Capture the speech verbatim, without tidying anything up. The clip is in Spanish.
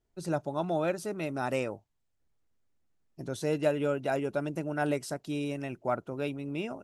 Si las pongo a moverse, me mareo. Entonces ya yo, ya yo también tengo una Alexa aquí en el cuarto gaming mío